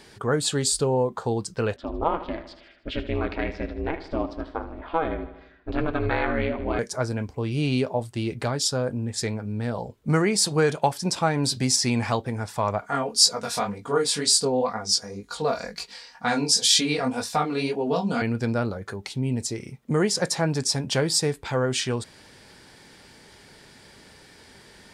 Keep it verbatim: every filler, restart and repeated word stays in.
grocery store called the Little Market, which had been located next door to the family home, and her mother Mary worked as an employee of the Geyser knitting mill. Maurice would oftentimes be seen helping her father out at the family grocery store as a clerk, and she and her family were well known within their local community. Maurice attended Saint Joseph Parochial